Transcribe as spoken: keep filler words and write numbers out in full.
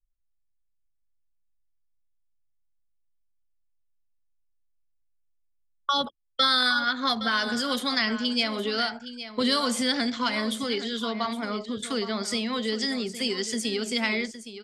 好吧，好吧。可是我说难听点，我觉得，我觉得我其实很讨厌处理，就是说帮朋友处处理这种事情，因为我觉得这是你自己的事情，尤其还是